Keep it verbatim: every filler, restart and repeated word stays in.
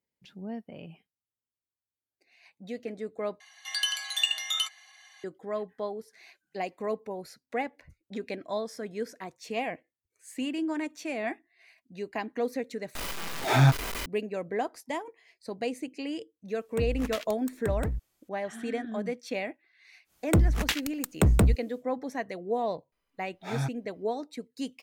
worthy. You can do grow. You grow post, like grow post prep. You can also use a chair. Sitting on a chair, you come closer to the floor. Bring your blocks down. So basically, you're creating your own floor while sitting on the chair. Endless possibilities. You can do grow posts at the wall, like using the wall to kick.